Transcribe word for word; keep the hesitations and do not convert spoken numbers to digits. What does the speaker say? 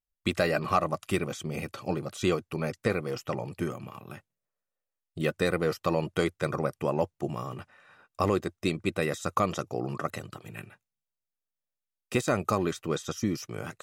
Pitäjän harvat kirvesmiehet olivat sijoittuneet Terveystalon työmaalle. Ja Terveystalon töitten ruvettua loppumaan, aloitettiin pitäjässä kansakoulun rakentaminen. Kesän kallistuessa syysmyöhäksi